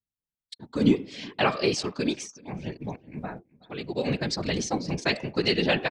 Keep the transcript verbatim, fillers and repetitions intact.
Connu. Alors et sur le comics, bon, on va parler gros, on est quand même sur de la licence, donc c'est vrai qu'on connaît déjà le